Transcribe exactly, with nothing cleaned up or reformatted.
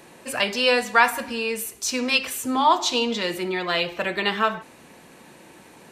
ideas, recipes to make small changes in your life that are going to have